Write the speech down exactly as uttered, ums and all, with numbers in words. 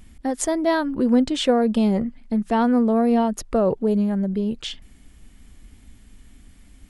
At sundown, we went ashore again and found the Loriotte's boat waiting on the beach.